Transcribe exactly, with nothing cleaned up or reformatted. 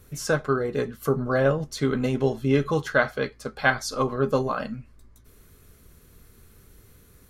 separated from rail to enable vehicle traffic to pass over the line.